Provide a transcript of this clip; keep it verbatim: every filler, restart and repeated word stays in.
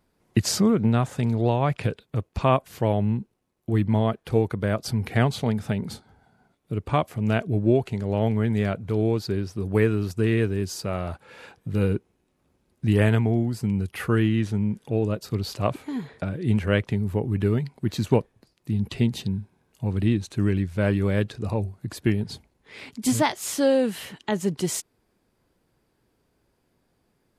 It's sort of nothing like it, apart from we might talk about some counselling things. But apart from that, we're walking along, we're in the outdoors, there's the weather's there, there's uh, the the animals and the trees and all that sort of stuff hmm. uh, interacting with what we're doing, which is what the intention of it is, to really value add to the whole experience. Does yeah. that serve as a dis-